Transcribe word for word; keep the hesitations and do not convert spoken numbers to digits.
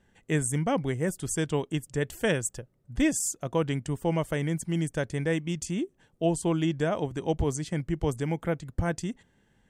as Zimbabwe has to settle its debt first. This, according to former Finance Minister Tendai Biti, also leader of the opposition People's Democratic Party,